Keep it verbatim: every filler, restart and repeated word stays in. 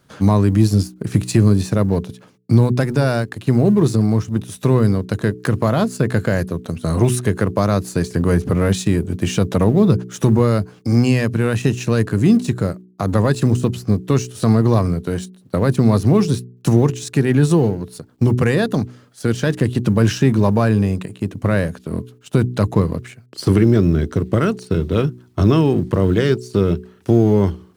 малый бизнес эффективно здесь работать. Но тогда каким образом может быть устроена вот такая корпорация какая-то, вот, там, русская корпорация, если говорить про Россию две тысячи шестьдесят второго года, чтобы не превращать человека в винтика, а давать ему, собственно, то, что самое главное, то есть давать ему возможность творчески реализовываться, но при этом совершать какие-то большие глобальные какие-то проекты. Вот. Что это такое вообще? Современная корпорация, да, она управляется по